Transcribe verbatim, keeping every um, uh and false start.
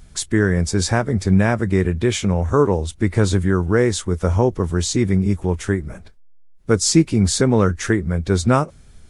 experience is having to navigate additional hurdles because of your race with the hope of receiving equal treatment. But seeking similar treatment does not